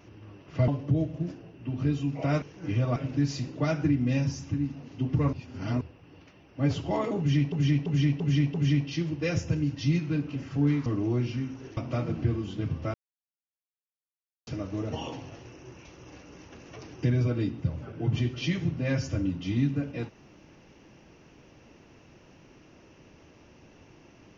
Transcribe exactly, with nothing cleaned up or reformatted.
falar um pouco do resultado e relato desse quadrimestre do programa. Mas qual é o objetivo, objetivo, objetivo, objetivo desta medida que foi hoje tratada pelos deputados da senadora Tereza Leitão? O objetivo desta medida é